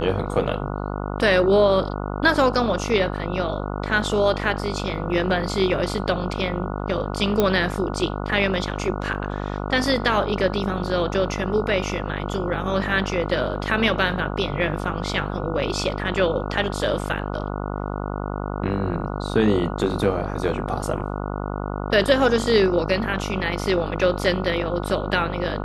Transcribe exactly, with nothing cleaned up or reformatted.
也很困难。对，我那时候跟我去的朋友，他说他之前原本是有一次冬天有经过那附近，他原本想去爬，但是到一个地方之后就全部被雪埋住，然后他觉得他没有办法辨认方向，很危险，他就他就折返了。嗯，所以你就是最后还是要去爬山吗？对，最后就是我跟他去那一次，我们就真的有走到那个